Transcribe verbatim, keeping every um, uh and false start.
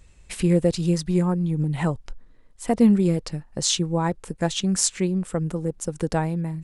"Fear that he is beyond human help," said Henrietta as she wiped the gushing stream from the lips of the dying man.